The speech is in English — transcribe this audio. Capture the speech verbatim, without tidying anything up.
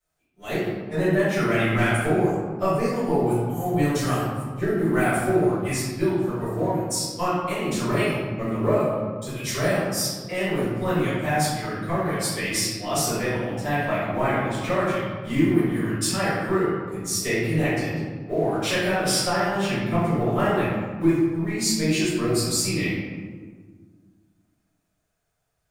like an adventure-ready RAV four. Available with all-wheel drive, your new RAV four is built for performance on any terrain, from the road to the trails. And with plenty of passenger and cargo space, plus available tag-like wireless charging, you and your entire crew can stay connected. Or check out a stylish and comfortable island with three spacious rows of seating